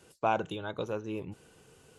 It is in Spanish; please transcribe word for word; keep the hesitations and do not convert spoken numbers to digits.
Party, una cosa así.